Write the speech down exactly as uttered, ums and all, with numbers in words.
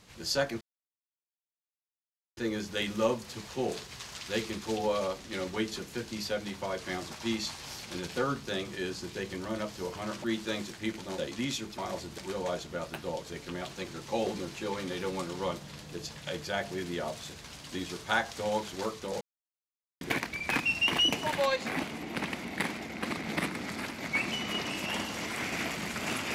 The second thing is they love to pull. They can pull uh, you know, weights of fifty, seventy-five pounds a piece. And the third thing is that they can run up to one hundred. Three things that people don't say. These are miles that they realize about the dogs. They come out and think they're cold and they're chilly and they don't want to run. It's exactly the opposite. These are pack dogs, work dogs. Come on, boys.